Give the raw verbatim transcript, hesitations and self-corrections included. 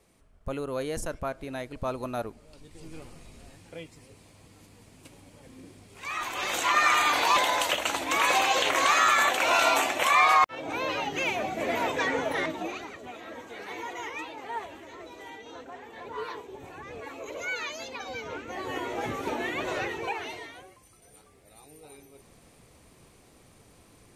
పలువురు వైఎస్ఆర్ పార్టీ నాయకులు పాల్గొన్నారు.